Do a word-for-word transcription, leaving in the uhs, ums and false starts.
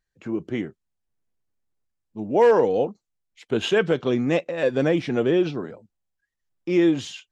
to appear. The world, specifically na- the nation of Israel, is